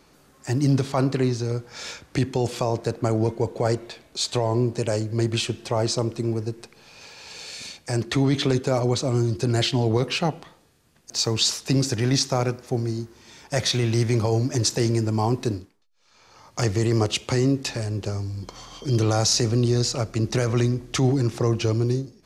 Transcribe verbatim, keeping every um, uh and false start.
And in the fundraiser, people felt that my work was quite strong, that I maybe should try something with it. And two weeks later, I was on an international workshop. So things really started for me, actually leaving home and staying in the mountain. I very much paint, and um, in the last seven years, I've been traveling to and fro Germany.